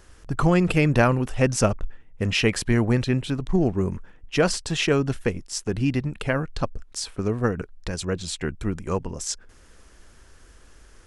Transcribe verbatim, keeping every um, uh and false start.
The coin came down with heads up, and Shakespeare went into the pool room just to show the fates that he didn't care a tuppence for the verdict as registered through the obolus.